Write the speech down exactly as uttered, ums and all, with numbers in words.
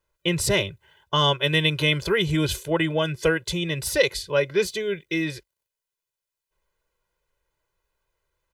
insane. Um, and then in game three, he was forty-one, thirteen, and six. Like, this dude is